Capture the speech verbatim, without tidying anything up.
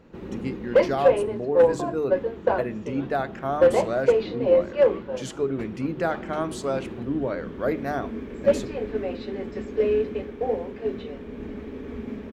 To get your this jobs more visibility at Indeed.com slash BlueWire. Just go to Indeed.com slash BlueWire right now. Safety information is displayed in all coaches.